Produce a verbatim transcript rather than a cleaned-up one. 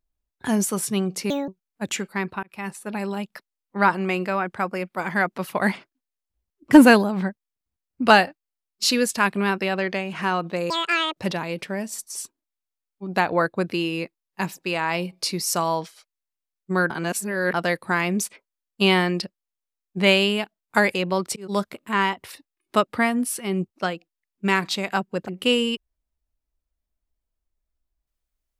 I was listening to a true crime podcast that I like, Rotten Mango. I probably have brought her up before because I love her. But she was talking about the other day how they are podiatrists that work with the F B I to solve murders or other crimes. And they are able to look at footprints and like match it up with a gait.